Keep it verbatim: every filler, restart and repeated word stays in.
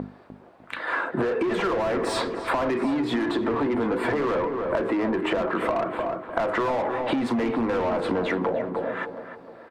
The Israelites find it easier to believe in the Pharaoh at the end of chapter five. After all, he's making their lives miserable.